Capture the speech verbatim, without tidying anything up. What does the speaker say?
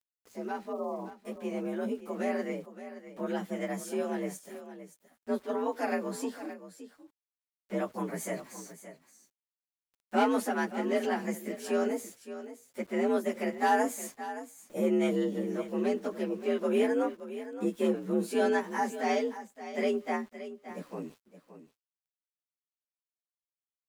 Semáforo epidemiológico verde por la Federación al Estado. Nos provoca regocijo, pero con reservas. Vamos a mantener las restricciones que tenemos decretadas en el documento que emitió el gobierno y que funciona hasta el treinta de junio.